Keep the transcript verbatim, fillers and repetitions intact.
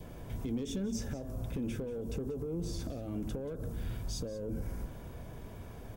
Emissions help control turbo boost, um, torque. So